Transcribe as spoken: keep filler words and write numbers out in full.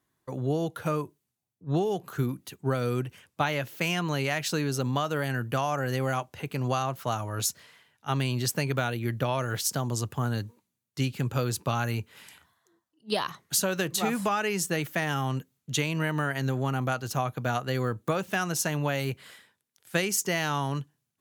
Woolcote, Woolcote Road by a family. Actually, it was a mother and her daughter. They were out picking wildflowers. I mean, just think about it. Your daughter stumbles upon a decomposed body. Yeah. So the two rough. bodies they found, Jane Rimmer and the one I'm about to talk about, they were both found the same way, face down,